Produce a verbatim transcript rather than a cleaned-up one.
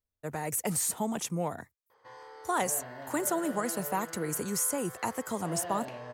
bags, and so much more. Plus, Quince only works with factories that use safe, ethical, and responsible...